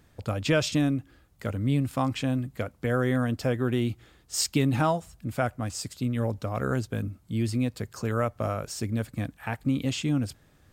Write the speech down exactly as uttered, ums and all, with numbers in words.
digestion, gut immune function, gut barrier integrity, skin health. In fact, my sixteen-year-old daughter has been using it to clear up a significant acne issue, and it's